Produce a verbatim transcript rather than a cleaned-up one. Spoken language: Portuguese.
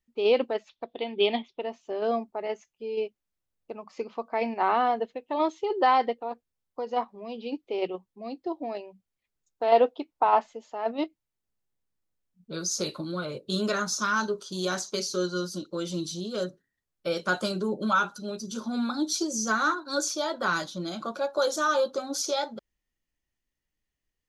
inteiro, parece que fica prendendo a respiração, parece que eu não consigo focar em nada, fica aquela ansiedade, aquela coisa ruim o dia inteiro, muito ruim. Espero que passe, sabe? Eu sei como é. E engraçado que as pessoas hoje, hoje em dia é, tá tendo um hábito muito de romantizar a ansiedade, né? Qualquer coisa, ah, eu tenho ansiedade.